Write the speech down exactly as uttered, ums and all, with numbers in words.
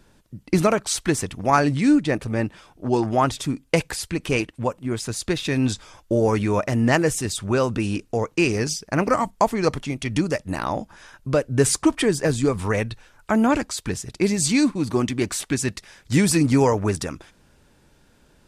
is not explicit, while you, gentlemen, will want to explicate what your suspicions or your analysis will be or is. And I'm going to offer you the opportunity to do that now. But the scriptures, as you have read, are not explicit. It is you who's going to be explicit using your wisdom.